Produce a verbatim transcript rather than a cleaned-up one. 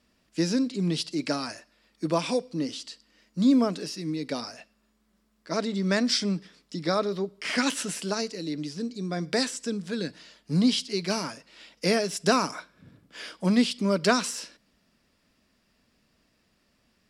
Wir sind ihm nicht egal, überhaupt nicht. Niemand ist ihm egal. Gerade die Menschen, die gerade so krasses Leid erleben, die sind ihm beim besten Willen nicht egal. Er ist da. Und nicht nur das.